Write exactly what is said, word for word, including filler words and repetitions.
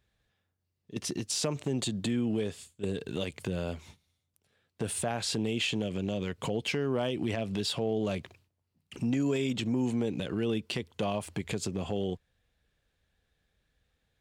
it's it's something to do with the like the the fascination of another culture, right? We have this whole like New Age movement that really kicked off because of the whole